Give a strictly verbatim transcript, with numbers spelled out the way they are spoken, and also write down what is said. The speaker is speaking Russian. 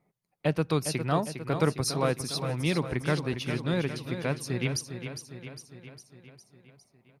Это тот сигнал, который посылается всему миру при каждой очередной ратификации Римской.